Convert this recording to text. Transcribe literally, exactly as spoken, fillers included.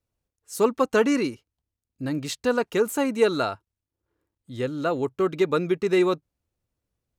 ಸ್ವಲ್ಪ ತಡೀರಿ, ನಂಗಿಷ್ಟೆಲ್ಲ ಕೆಲ್ಸ ಇದ್ಯಲ್ಲ! ಎಲ್ಲ ಒಟ್ಟೊಟ್ಗೆ ಬಂದ್ಬಿಟಿದೆ ಇವತ್..